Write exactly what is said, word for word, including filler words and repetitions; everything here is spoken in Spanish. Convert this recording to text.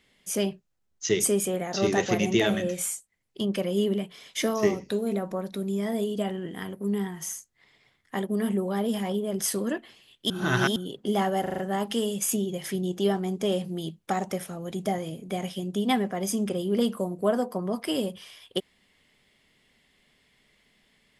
Sí, Sí, sí, sí, la sí, Ruta cuarenta definitivamente. es increíble. Yo Sí. tuve la oportunidad de ir a algunas, algunos lugares ahí del sur Ajá. y la verdad que sí, definitivamente es mi parte favorita de, de Argentina, me parece increíble y concuerdo con vos que